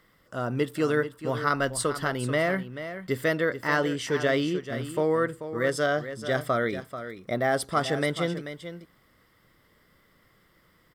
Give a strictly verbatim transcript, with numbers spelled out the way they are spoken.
Uh, midfielder, uh, midfielder Mohamed Sotani Mer, defender, defender Ali Shojai, and forward, forward Reza, Reza Jafari. Jafari. And as Pasha, and as mentioned, Pasha mentioned